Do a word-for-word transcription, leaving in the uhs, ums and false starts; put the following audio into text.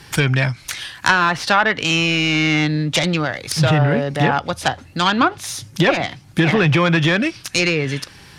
firm now? Uh, I started in January, so January, about, yep. what's that, nine months? Yep. Yeah. Beautiful. Yeah. Enjoying the journey? It is. It's